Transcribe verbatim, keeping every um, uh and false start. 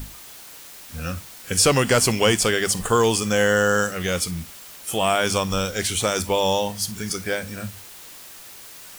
You know, and some have got some weights. Like I got some curls in there. I've got some flies on the exercise ball, some things like that. You know,